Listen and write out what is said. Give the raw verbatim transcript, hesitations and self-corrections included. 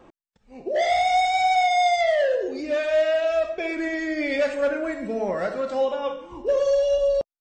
Woo! Yeah, baby! That's what I've been waiting for. That's what it's all about. Woo!